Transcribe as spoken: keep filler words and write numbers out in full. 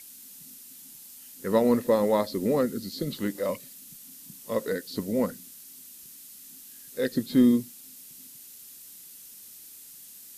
If I want to find y sub one, it's essentially f of x sub one. X sub two